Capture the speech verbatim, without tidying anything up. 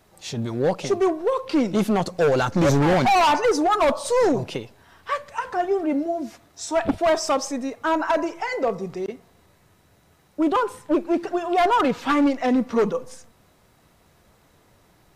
Should be working. Should be working. If not all, at least one. Or at least one or two. Okay. How, how can you remove fuel subsidy? And at the end of the day, we don't. We, we, we are not refining any products.